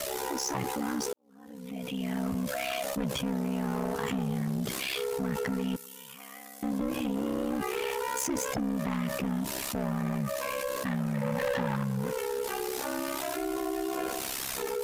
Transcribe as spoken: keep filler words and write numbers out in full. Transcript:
aside from us, a lot of video material, and luckily we had a system backup for our um,